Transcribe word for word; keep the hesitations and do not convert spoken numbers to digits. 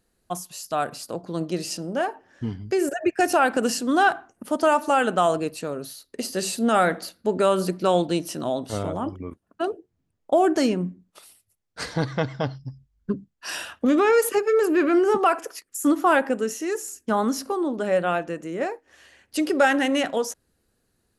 asmışlar işte okulun girişinde. Hı hı. Biz de birkaç arkadaşımla fotoğraflarla dalga geçiyoruz. İşte şu nerd bu gözlüklü olduğu için olmuş Ha, falan. anladım. Oradayım. Ve böyle biz hepimiz birbirimize baktık çünkü sınıf arkadaşıyız. Yanlış konuldu herhalde diye. Çünkü ben hani o